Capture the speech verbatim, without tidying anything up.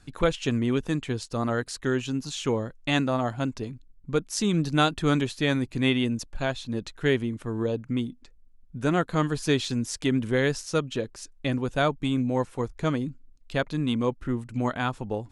He questioned me with interest on our excursions ashore and on our hunting, but seemed not to understand the Canadian's passionate craving for red meat. Then our conversation skimmed various subjects, and without being more forthcoming, Captain Nemo proved more affable.